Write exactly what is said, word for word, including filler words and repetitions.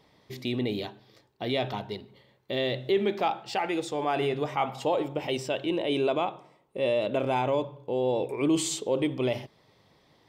iftiiminaya ayaa qaadeen imika shacbiga Soomaaliyeed waxa soo ifbaxaysa in ay laba dharaarood oo culus oo dib leh